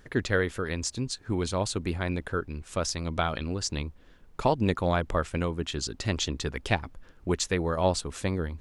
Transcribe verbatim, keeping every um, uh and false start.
Secretary, for instance, who was also behind the curtain, fussing about and listening, called Nikolai Parfenovich's attention to the cap, which they were also fingering.